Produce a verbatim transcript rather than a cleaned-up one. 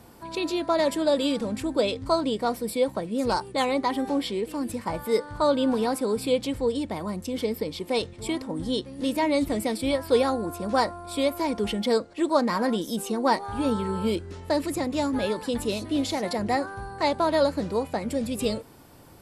甚至爆料出了李雨桐出轨后，李告诉薛怀孕了，两人达成共识放弃孩子后，李母要求薛支付一百万精神损失费，薛同意。李家人曾向薛索要五千万，薛再度声称如果拿了李一千万，愿意入狱，反复强调没有骗钱，并晒了账单，还爆料了很多反转剧情。